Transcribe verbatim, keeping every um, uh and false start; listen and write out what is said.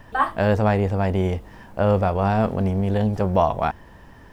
เออสบายดีสบายดีเออแบบว่าวันนี้มีเรื่องจะบอกว่า